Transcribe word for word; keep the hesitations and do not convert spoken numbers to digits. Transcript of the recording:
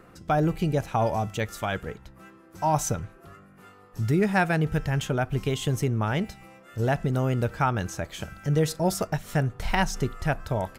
by looking at how objects vibrate. Awesome! Do you have any potential applications in mind? Let me know in the comment section. And there's also a fantastic TED Talk